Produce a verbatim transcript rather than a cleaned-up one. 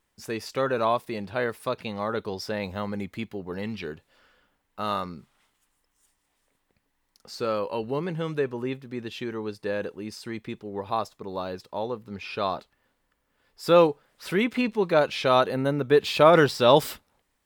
they started off the entire fucking article saying how many people were injured. Um, so, a woman whom they believed to be the shooter was dead. At least three people were hospitalized, all of them shot. So, three people got shot, and then the bitch shot herself.